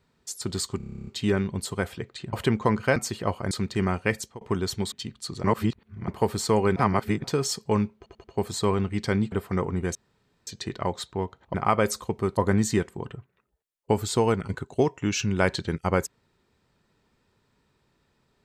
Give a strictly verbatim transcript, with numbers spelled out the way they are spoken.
zu diskutieren und zu reflektieren. Auf dem Kongress hat sich auch ein zum Thema Rechtspopulismus zusammen wie Professorin Amma Vetes und Professorin Rita Niede von der Universität Augsburg eine Arbeitsgruppe organisiert wurde. Professorin Anke Groth-Lüschen leitet den Arbeits